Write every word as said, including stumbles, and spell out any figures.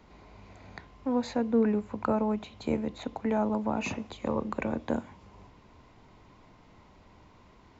в саду ли в огороде девица гуляла ваше дело города